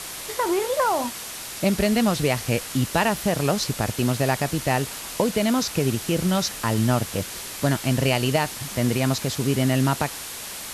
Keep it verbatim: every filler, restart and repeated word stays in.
saberlo. Emprendemos viaje y para hacerlo, si partimos de la capital, hoy tenemos que dirigirnos al norte. Bueno, en realidad tendríamos que subir en el mapa